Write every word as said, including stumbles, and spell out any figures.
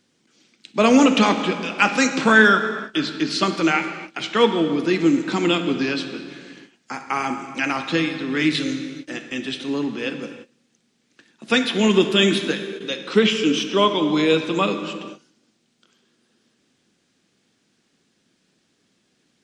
But I want to talk to, I think prayer is, is something I, I struggle with even coming up with this, but I, I, and I'll tell you the reason in, in just a little bit, but I think it's one of the things that, that Christians struggle with the most.